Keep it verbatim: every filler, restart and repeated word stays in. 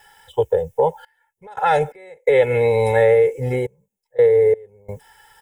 il suo tempo, ma anche ehm, gli, eh,